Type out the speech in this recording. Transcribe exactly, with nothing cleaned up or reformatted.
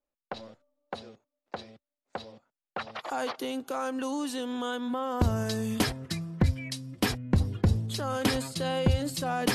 One, two, three, four. I think I'm losing my mind, trying to stay inside